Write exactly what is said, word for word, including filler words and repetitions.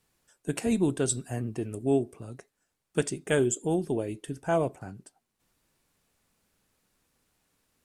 The cable doesn't end in the wall plug, but it goes all the way to the power plant.